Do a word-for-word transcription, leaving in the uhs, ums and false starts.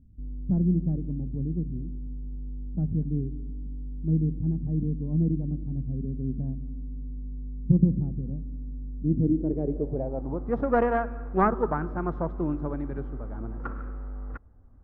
सार्वजनिक कार्यक्रममा बोलेको थिएँ। साथीहरूले मैले खाना खाइरहेको अमेरिकामा खाना खाइरहेको एउटा फोटो छापेर दुई थरी तरकारीको कुरा गर्नुभयो। त्यसो गरेर उहाँहरूको भान्सामा सस्तो हुन्छ भने मेरो शुभकामना छ।